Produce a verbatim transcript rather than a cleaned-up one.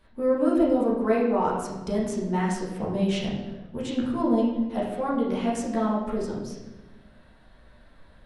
We were moving over gray rocks of dense and massive formation, which in cooling had formed into hexagonal prisms.